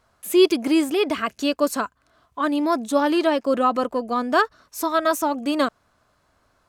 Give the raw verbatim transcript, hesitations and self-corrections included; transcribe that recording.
Seat ग्रिजले ढाकिएको छ अनि म जलिरहेको रबरको गन्ध सहन सक्दिनँ।